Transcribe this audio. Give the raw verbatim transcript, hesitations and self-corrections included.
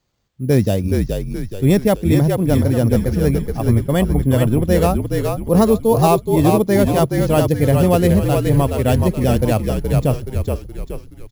दे जाएगी तो ये थी आपके लिए महत्वपूर्ण जानकारी जानकारी कैसे लगी आप हमें कमेंट बॉक्स में जाकर जरूर बताएगा। और हाँ दोस्तों, आप ये जरूर बताएगा कि आप किस राज्य के रहने वाले हैं ताकि हम आपके राज्य की जानकारी आप जानकारी